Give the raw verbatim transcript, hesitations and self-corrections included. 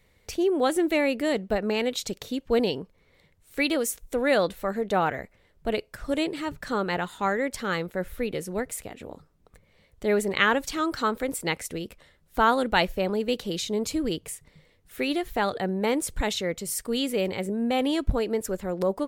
team wasn't very good, but managed to keep winning. Frida was thrilled for her daughter, but it couldn't have come at a harder time for Frida's work schedule. There was an out-of-town conference next week, followed by family vacation in two weeks. Frida felt immense pressure to squeeze in as many appointments with her local